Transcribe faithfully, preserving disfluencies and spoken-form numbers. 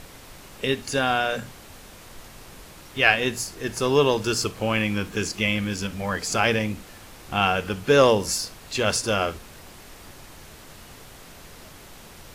it, uh, yeah, it's it's a little disappointing that this game isn't more exciting. Uh, the Bills just uh,